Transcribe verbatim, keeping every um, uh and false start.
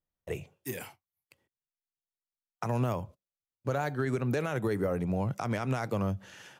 Yeah. I don't know. But I agree with them. They're not a graveyard anymore. I mean, I'm not going to